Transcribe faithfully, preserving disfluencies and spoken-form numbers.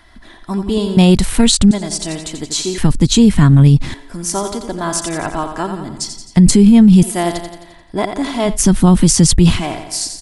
On being made First Minister to the chief of the Ji family, consulted the master about government, and to him he said, "Let the heads of officers be heads,